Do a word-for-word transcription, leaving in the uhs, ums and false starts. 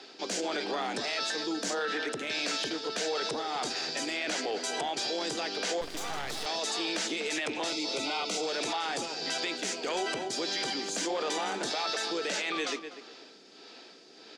My corner grind, absolute murder the game, should report a crime. An animal, on point like a porcupine. Y'all teams getting that money, but not more than mine. You think it's dope? What'd you do? Score the line? About to put an end to the